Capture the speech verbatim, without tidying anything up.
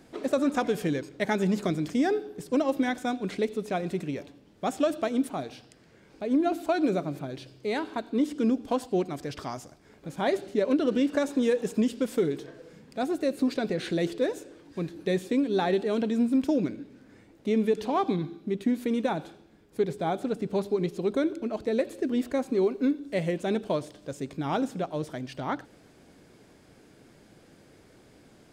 ist also ein Zappel-Philipp. Er kann sich nicht konzentrieren, ist unaufmerksam und schlecht sozial integriert. Was läuft bei ihm falsch? Bei ihm läuft folgende Sache falsch. Er hat nicht genug Postboten auf der Straße. Das heißt, der untere Briefkasten hier ist nicht befüllt. Das ist der Zustand, der schlecht ist und deswegen leidet er unter diesen Symptomen. Geben wir Torben Methylphenidat, führt es dazu, dass die Postboten nicht zurück können und auch der letzte Briefkasten hier unten erhält seine Post. Das Signal ist wieder ausreichend stark.